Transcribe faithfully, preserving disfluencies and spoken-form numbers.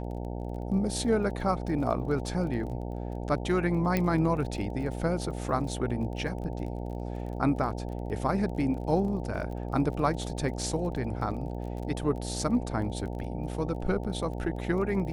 Monsieur le Cardinal will tell you that during my minority the affairs of France were in jeopardy, and that if I had been older and obliged to take sword in hand, it would sometimes have been for the purpose of procuring the